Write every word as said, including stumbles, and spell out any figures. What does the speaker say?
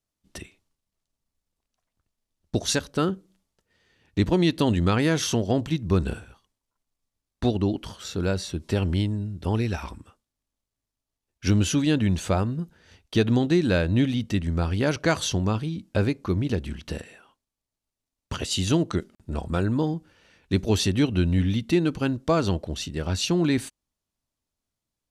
Pour certains, les premiers temps du mariage sont remplis de bonheur. Pour d'autres, cela se termine dans les larmes. Je me souviens d'une femme qui a demandé la nullité du mariage car son mari avait commis l'adultère. Précisons que, normalement, les procédures de nullité ne prennent pas en considération les